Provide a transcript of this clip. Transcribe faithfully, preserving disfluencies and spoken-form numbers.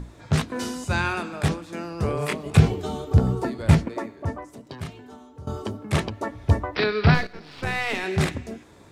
Sound of the ocean roll. You better believe it. It's like the sand